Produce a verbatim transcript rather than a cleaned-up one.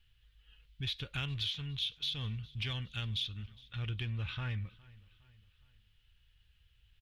Mister Anderson's son, John Anson, had it in the Heimat.